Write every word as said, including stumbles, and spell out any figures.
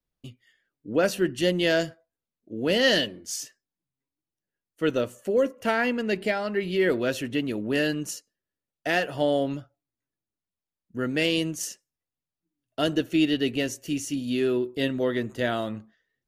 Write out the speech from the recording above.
West Virginia wins. For the fourth time in the calendar year, West Virginia wins at home, remains undefeated against T C U in Morgantown.